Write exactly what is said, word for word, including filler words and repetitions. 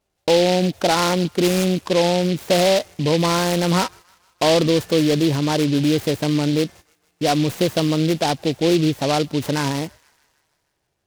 ओम cram cream Chrome सह भौमाय नमः। और दोस्तों, यदि हमारी वीडियो से संबंधित या मुझसे संबंधित आपको कोई भी सवाल पूछना है